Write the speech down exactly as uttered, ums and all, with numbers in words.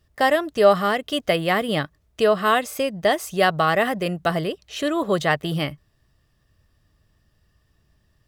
करम त्यौहार की तैयारियाँ त्यौहार से दस या बारह दिन पहले शुरू हो जाती हैं।